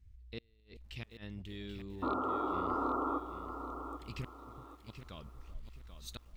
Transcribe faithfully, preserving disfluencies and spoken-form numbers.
it, it can do. Um, it can. Oh God! Stop!